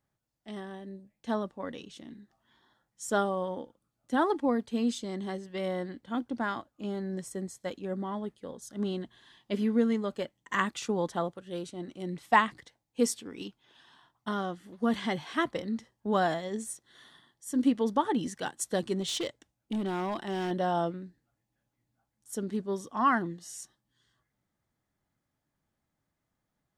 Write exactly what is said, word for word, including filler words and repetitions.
and teleportation. So teleportation has been talked about in the sense that your molecules, I mean, if you really look at actual teleportation in fact history of what had happened was some people's bodies got stuck in the ship, you know, and um, some people's arms